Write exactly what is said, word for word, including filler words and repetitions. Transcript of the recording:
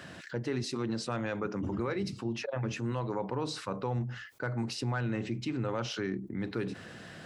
Хотели сегодня с вами об этом поговорить. Получаем очень много вопросов о том, как максимально эффективна ваша методика.